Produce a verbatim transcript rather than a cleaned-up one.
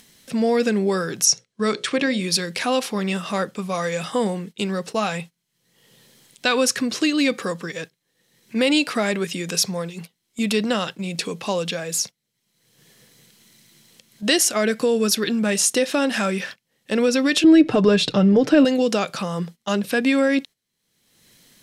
More than words, wrote Twitter user California Heart Bavaria Home in reply. That was completely appropriate. Many cried with you this morning. You did not need to apologize. This article was written by Stefan Hauch and was originally published on multilingual dot com on February